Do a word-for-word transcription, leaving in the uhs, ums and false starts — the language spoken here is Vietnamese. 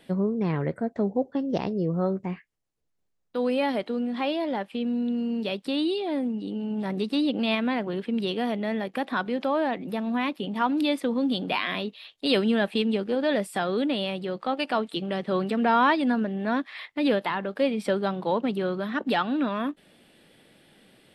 theo hướng nào để có thu hút khán giả nhiều hơn ta? Tôi á, thì tôi thấy á, là phim giải trí á, nền giải trí Việt Nam á, đặc biệt là phim Việt á, thì nên là kết hợp yếu tố là văn hóa truyền thống với xu hướng hiện đại. Ví dụ như là phim vừa có yếu tố lịch sử nè, vừa có cái câu chuyện đời thường trong đó, cho nên mình nó nó vừa tạo được cái sự gần gũi mà vừa hấp dẫn nữa.